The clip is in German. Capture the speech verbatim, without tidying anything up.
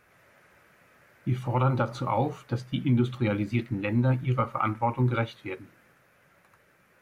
Wir fordern dazu auf, dass die industrialisierten Länder ihrer Verantwortung gerecht werden.